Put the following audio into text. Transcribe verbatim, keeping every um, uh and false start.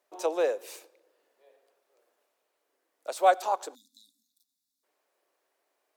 to live. That's why it talks about it.